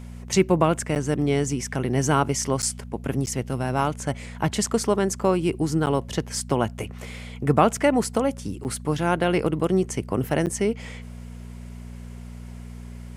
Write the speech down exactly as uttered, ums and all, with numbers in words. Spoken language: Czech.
Tři pobaltské země získaly nezávislost po první světové válce a Československo ji uznalo před sto lety. K baltskému století uspořádali odborníci konferenci,